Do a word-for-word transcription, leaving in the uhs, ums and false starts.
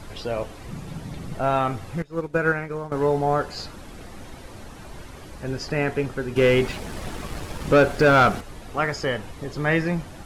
So um, here's a little better angle on the roll marks and the stamping for the gauge. But uh, like I said, it's amazing.